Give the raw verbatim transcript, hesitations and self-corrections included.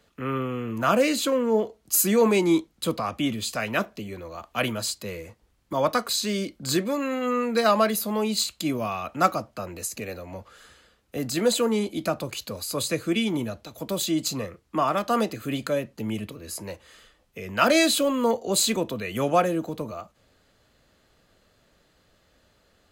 うーん、ナレーションを強めにちょっとアピールしたいなっていうのがありまして、まあ私、自分であまりその意識はなかったんですけれども、え事務所にいた時と、そしてフリーになった今年いちねん、まあ改めて振り返ってみるとですね、えナレーションのお仕事で呼ばれることが